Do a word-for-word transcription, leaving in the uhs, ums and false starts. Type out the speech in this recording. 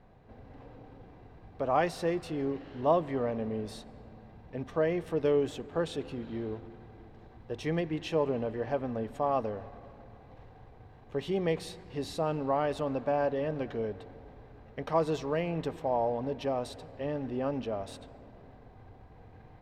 But I say to you, love your enemies and pray for those who persecute you, that you may be children of your heavenly Father. For he makes his sun rise on the bad and the good, and causes rain to fall on the just and the unjust.